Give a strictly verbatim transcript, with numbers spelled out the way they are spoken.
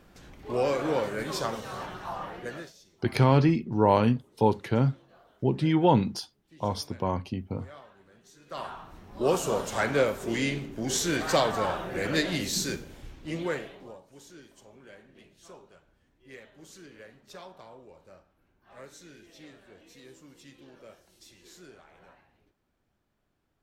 Bacardi, rye, vodka. What do you want? Asked the barkeeper.